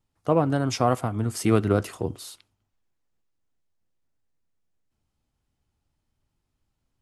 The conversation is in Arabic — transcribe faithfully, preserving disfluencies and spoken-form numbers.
طبعا ده انا مش هعرف اعمله في سيوة دلوقتي خالص.